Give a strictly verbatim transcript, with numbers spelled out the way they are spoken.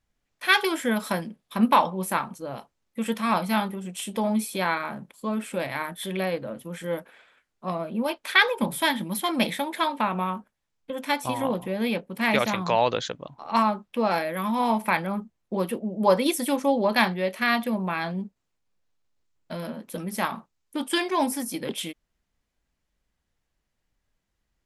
他就是很很保护嗓子，就是他好像就是吃东西啊、喝水啊之类的，就是呃，因为他那种算什么？算美声唱法吗？就是他其实我哦，觉得也不太调挺像。高的是吧？啊，对，然后反正我就我的意思就是说，我感觉他就蛮呃，怎么讲，就尊重自己的职。